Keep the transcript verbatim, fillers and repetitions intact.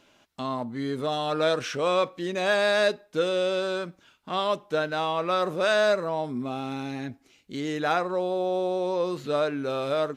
en buvant leur chopinette, en tenant leur verre en main, ils arrosent leur